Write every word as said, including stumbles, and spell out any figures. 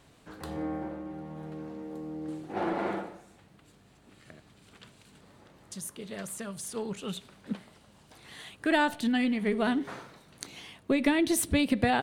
Just get ourselves sorted. Good afternoon, everyone. We're going to speak about